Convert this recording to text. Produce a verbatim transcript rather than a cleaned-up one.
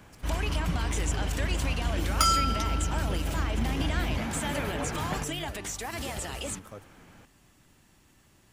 forty count boxes of thirty-three gallon drawstring bags are only five ninety-nine. Sutherland's Fall Cleanup Extravaganza is...